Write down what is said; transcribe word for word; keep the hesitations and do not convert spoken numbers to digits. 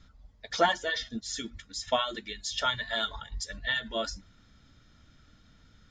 A class action suit was filed against China Airlines and Airbus.